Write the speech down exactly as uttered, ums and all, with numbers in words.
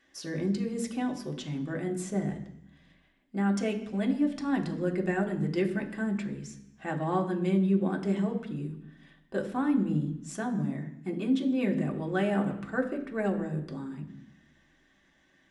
into his council chamber and said, "Now take plenty of time to look about in the different countries, have all the men you want to help you, but find me, somewhere, an engineer that will lay out a perfect railroad line."